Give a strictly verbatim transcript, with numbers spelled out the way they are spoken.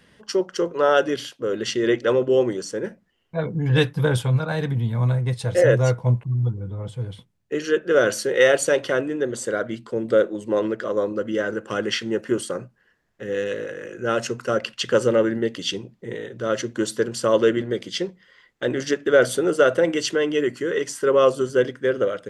Çok çok nadir böyle şey reklama boğmuyor seni. Ya, ücretli versiyonlar ayrı bir dünya. Ona geçersen Evet. daha kontrollü oluyor. Doğru söylüyorsun. Ücretli versiyon. Eğer sen kendin de mesela bir konuda uzmanlık alanında bir yerde paylaşım yapıyorsan e, daha çok takipçi kazanabilmek için, e, daha çok gösterim sağlayabilmek için yani ücretli versiyonu zaten geçmen gerekiyor. Ekstra bazı özellikleri de var